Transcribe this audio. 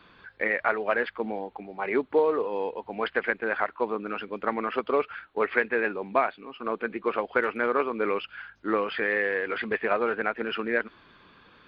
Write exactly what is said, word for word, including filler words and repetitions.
eh, a lugares como, como Mariupol o, o como este frente de Kharkov donde nos encontramos nosotros, o el frente del Donbass, ¿no? Son auténticos agujeros negros donde los los, eh, los investigadores de Naciones Unidas